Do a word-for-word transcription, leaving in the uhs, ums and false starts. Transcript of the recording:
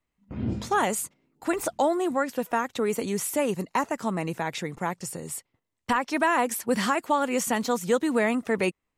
Plus, Quince only works with factories that use safe and ethical manufacturing practices. Pack your bags with high-quality essentials you'll be wearing for vacation.